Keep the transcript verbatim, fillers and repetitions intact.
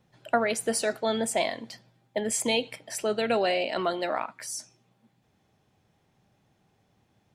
erased the circle in the sand, and the snake slithered away among the rocks.